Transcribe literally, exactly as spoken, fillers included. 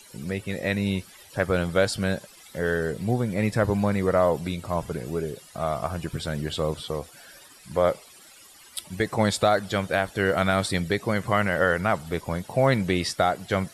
making any type of investment or moving any type of money without being confident with it uh, one hundred percent yourself. So, but Bitcoin stock jumped after announcing Bitcoin partner, or not Bitcoin, Coinbase stock jumped